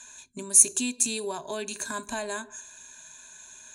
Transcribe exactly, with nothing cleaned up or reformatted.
Ni msikiti wa Old Kampala